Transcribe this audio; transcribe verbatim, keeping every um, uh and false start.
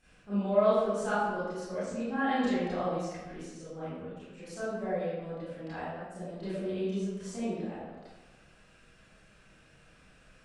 A moral philosophical discourse need not enter into all these caprices of language, which are so variable in different dialects and in different ages of the same dialect.